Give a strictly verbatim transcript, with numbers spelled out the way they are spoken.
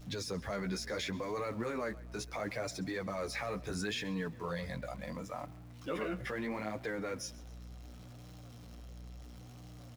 just a private discussion, but what I'd really like this podcast to be about is how to position your brand on Amazon. Okay. For, for anyone out there that's